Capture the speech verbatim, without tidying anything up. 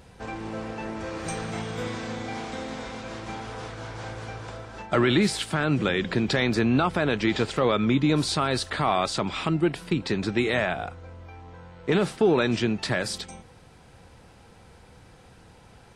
A released fan blade contains enough energy to throw a medium-sized car some hundred feet into the air. In a full engine test,